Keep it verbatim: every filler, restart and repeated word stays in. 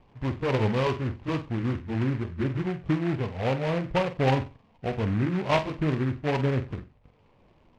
percent of Americans church leaders believe that digital tools and online platforms open new opportunities for ministry.